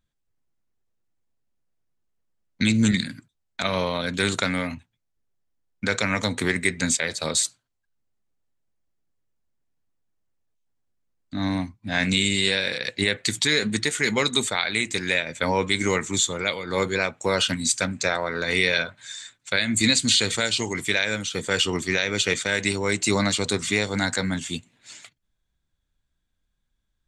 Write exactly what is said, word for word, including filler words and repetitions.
مية مليون. اه دول كانوا، ده كان رقم كبير جدا ساعتها اصلا. اه يعني هي بتفت... بتفرق برضه في عقلية اللاعب، فهو بيجري ورا الفلوس ولا لا، ولا هو بيلعب كورة عشان يستمتع، ولا هي فاهم. في ناس مش شايفاها شغل، في لعيبة مش شايفاها شغل، في لعيبة شايفاها دي هوايتي وانا شاطر فيها فانا هكمل فيها.